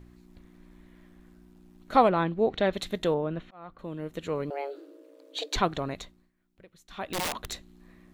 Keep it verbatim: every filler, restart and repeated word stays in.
Coraline walked over to the door in the far corner of the drawing room. She tugged on it, but it was tightly locked.